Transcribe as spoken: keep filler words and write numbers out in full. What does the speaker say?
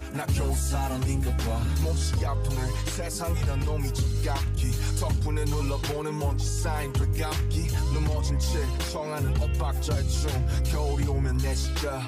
나 겨우 살아닌가 봐. 몹시 아프네 세상이란 놈이 지갑기. 덕분에 눌러보는 먼지 쌓인 되감기. 넘어진 채 청하는 엇박자의 춤. 겨울이 오면 내 시가